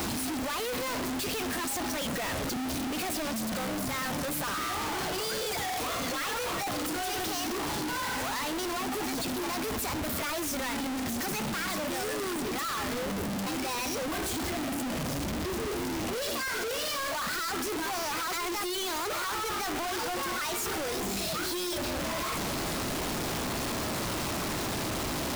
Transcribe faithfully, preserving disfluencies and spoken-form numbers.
Why is the chicken across the playground? Because he wants to go down the slide. Why did the chicken, I mean why did the chicken nuggets and the fries run? Because they passed the car. And then, what happened? How did the, how did the, how did the boy go to high school? He,